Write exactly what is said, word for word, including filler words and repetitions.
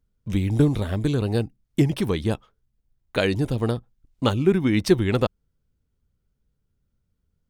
വീണ്ടും റാമ്പിൽ ഇറങ്ങാൻ എനിക്ക് വയ്യ. കഴിഞ്ഞ തവണ നല്ലൊരു വീഴ്ച വീണതാ.